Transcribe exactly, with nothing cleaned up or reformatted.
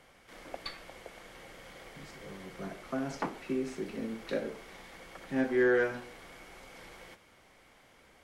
Just a little black plastic piece. Again, you've got to have your uh,